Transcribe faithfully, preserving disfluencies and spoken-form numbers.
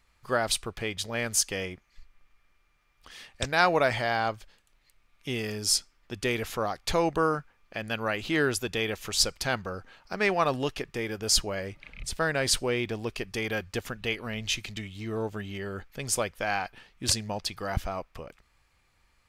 graphs per page landscape. And now what I have is the data for October, and then right here is the data for September. I may want to look at data this way. It's a very nice way to look at data, different date range. You can do year over year, things like that, using multi-graph output.